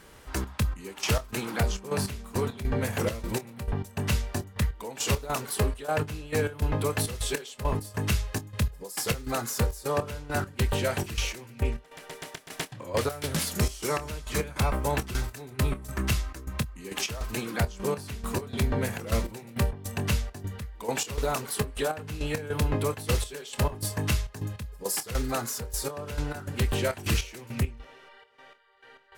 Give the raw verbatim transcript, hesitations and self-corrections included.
یک شب نیلش بازی کلی مهربون، گم شدم تو گرمی اون دوتا چشمات، واسه من ستاره نه یک کهکشونی، آدمت میشم که هوام بمونی. یک شب نیلش بازی کلی مهربون، گم شدم تو گرمی اون دوتا چشمات، واسه من ستاره نه یک کهکشونی.